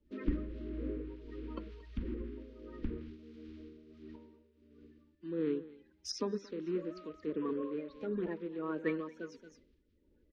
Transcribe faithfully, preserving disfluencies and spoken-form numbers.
Mãe, somos felizes por ter uma mulher tão maravilhosa em nossas vidas.